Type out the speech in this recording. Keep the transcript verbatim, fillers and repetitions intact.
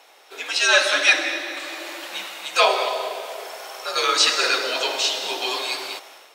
你们现在随便你你到那个现在的国中系或国中。